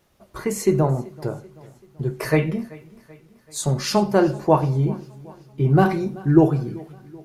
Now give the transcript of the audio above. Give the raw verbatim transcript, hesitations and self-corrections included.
Précédente de Craig sont Chantal Poirier et Marie Laurier.